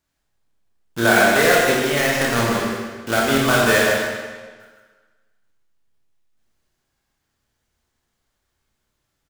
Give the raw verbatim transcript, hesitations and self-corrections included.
La aldea tenía ese nombre, la misma aldea.